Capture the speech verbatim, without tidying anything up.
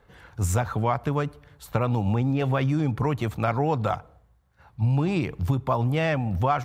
захватывать страну. Мы не воюем против народа. Мы выполняем важную